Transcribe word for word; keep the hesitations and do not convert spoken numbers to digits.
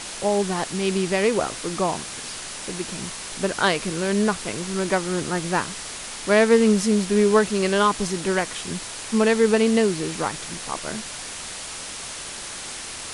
All that may be very well for goners, said the king, but I can learn nothing from a government like that, where everything seems to be working in an opposite direction from what everybody knows is right and proper.